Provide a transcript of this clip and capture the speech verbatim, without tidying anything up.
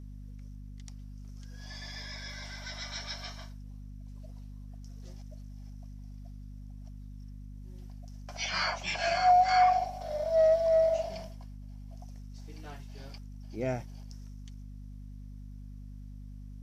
It's been nice, Joe. Yeah.